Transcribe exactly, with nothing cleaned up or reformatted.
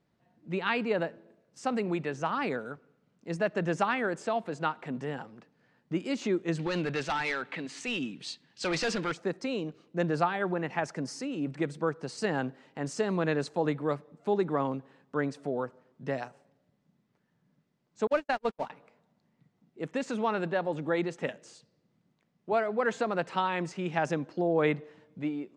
the idea that something we desire is that the desire itself is not condemned. The issue is when the desire conceives. So he says in verse fifteen, then desire when it has conceived gives birth to sin, and sin when it is fully, gro- fully grown brings forth death. So what does that look like? If this is one of the devil's greatest hits, what are, what are some of the times he has employed the